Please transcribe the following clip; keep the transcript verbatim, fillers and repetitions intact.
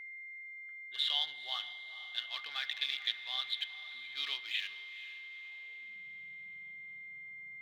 The song won and automatically advanced to Eurovision.